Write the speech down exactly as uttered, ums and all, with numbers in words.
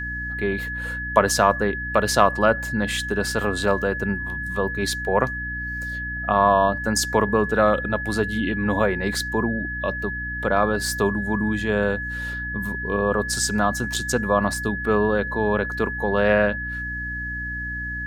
nějakých padesát let, než teda se rozjel tady ten velký spor. A ten spor byl teda na pozadí i mnoha jiných sporů, a to právě z toho důvodu, že v roce sedmnáct set třicet dva nastoupil jako rektor koleje